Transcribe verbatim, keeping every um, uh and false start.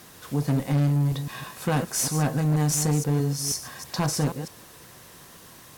with an end, flax rattling their sabres, tussock